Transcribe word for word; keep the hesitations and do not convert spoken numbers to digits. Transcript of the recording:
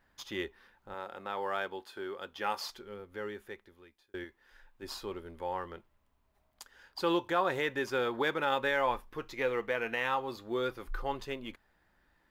last year, uh, and they were able to adjust uh, very effectively to this sort of environment. So look, go ahead. There's a webinar there. I've put together about an hour's worth of content. You